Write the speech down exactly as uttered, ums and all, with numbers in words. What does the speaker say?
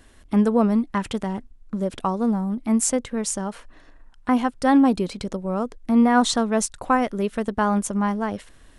And the woman, after that, lived all alone, and said to herself, I have done my duty to the world, and now shall rest quietly for the balance of my life.